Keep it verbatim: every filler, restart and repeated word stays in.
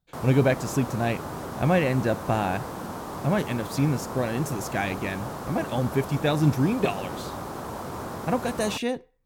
when I go back to sleep tonight, I might end up, uh, I might end up seeing this, run into this guy again. I might owe him fifty thousand dream dollars. I don't got that shit.